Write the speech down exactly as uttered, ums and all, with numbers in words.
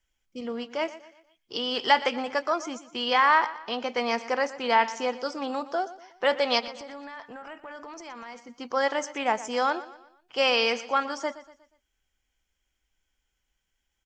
si lo ubiques. Y la técnica consistía en que tenías que respirar ciertos minutos, pero tenía que ser una, no recuerdo cómo se llama este tipo de respiración, que es cuando se